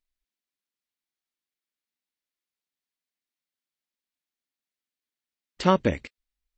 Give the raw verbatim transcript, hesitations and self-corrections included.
Topic: